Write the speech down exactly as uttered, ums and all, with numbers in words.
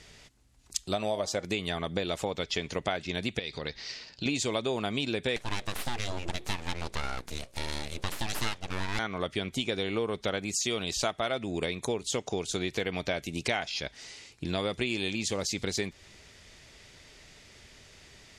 La Nuova Sardegna ha una bella foto a centropagina di pecore. L'isola dona mille pecore ai pastori umbre terremotati. Eh, I pastori sardi hanno la più antica delle loro tradizioni, Saparadura, in corso a corso dei terremotati di Cascia. Il nove aprile l'isola si presenta